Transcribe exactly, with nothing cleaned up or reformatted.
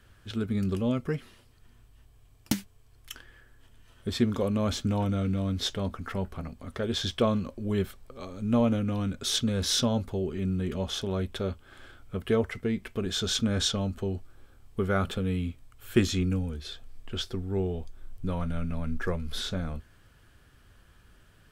is living in the library. It's even got a nice nine oh nine style control panel. Okay, this is done with a nine oh nine snare sample in the oscillator of the Ultrabeat, but it's a snare sample without any fizzy noise, just the raw nine oh nine drum sound.